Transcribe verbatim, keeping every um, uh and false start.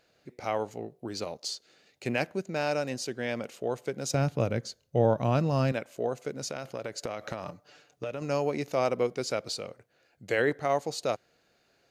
powerful results. Connect with Matt on Instagram at four fitness athletics or online at four fitness athletics dot com. Let him know what you thought about this episode. Very powerful stuff.